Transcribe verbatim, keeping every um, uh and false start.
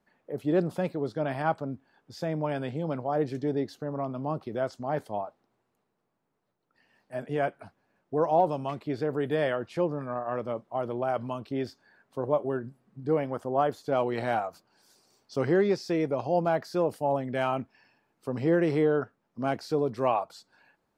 If you didn't think it was going to happen the same way on the human, why did you do the experiment on the monkey? That's my thought. And yet, we're all the monkeys every day. Our children are, are, the, are the lab monkeys for what we're doing with the lifestyle we have. So here you see the whole maxilla falling down. From here to here, the maxilla drops.